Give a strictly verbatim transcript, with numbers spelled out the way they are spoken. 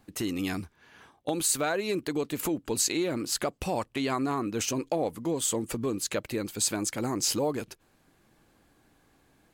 tidningen. Om Sverige inte går till fotbolls-E M ska party Janne Andersson avgå som förbundskapten för svenska landslaget.